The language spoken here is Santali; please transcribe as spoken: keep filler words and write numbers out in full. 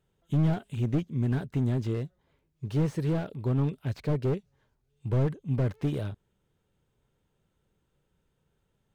ᱤᱧᱟᱹᱜ ᱦᱤᱸᱫᱤᱡ ᱢᱮᱱᱟᱜ ᱛᱤᱧᱟᱹ ᱡᱮ ᱜᱮᱥ ᱨᱮᱭᱟᱜ ᱜᱚᱱᱚᱝ ᱟᱪᱠᱟᱜᱮ ᱵᱟᱹᱰ ᱵᱟᱹᱲᱛᱤᱜᱼᱟ ᱾